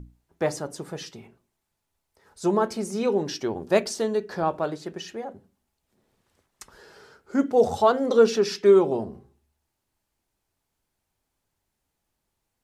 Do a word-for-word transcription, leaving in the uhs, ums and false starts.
besser zu verstehen. Somatisierungsstörung, wechselnde körperliche Beschwerden. Hypochondrische Störung.